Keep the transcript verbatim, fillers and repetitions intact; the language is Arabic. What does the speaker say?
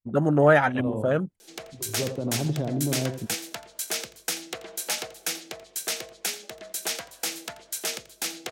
قدامه ان هو يعلمه، اه فاهم. بالظبط، انا محدش هيعلمني وانا قاعد في